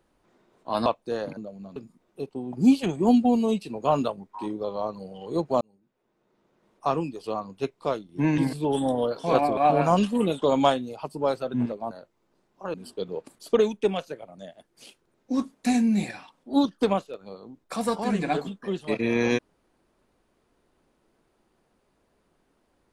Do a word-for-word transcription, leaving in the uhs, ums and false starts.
穴あって、ガンダムなんで、えっと、にじゅうよんぶんのいちのガンダムっていうかが、あの、よくあの、あるんですよ。あの、でっかい実像のやつが、うん、もう何十年か前に発売されてたガンダム、うん、あれですけど、それ売ってましたからね。売ってんねや。売ってましたね。飾ってるんじゃなくて。びっくりしました。えー